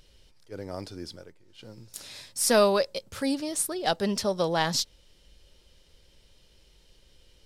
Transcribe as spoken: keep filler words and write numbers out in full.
getting onto these medications. So previously, up until the last